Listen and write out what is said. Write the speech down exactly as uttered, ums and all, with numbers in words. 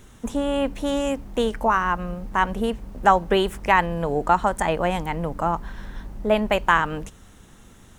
ที่พี่ตีความตามที่เราบรีฟกันหนูก็เข้าใจว่าอย่างนั้นหนูก็เล่นไปตาม